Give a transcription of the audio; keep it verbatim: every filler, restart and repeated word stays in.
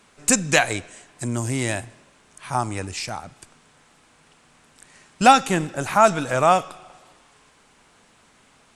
تدعي أنه هي حامية للشعب. لكن الحال بالعراق